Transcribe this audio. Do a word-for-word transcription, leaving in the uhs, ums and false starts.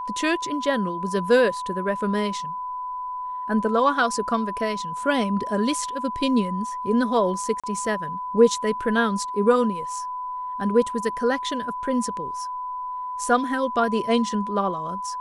The Church in general was averse to the Reformation, and the Lower House of Convocation framed a list of opinions in the whole sixty-seven, which they pronounced erroneous, and which was a collection of principles, some held by the ancient Lollards,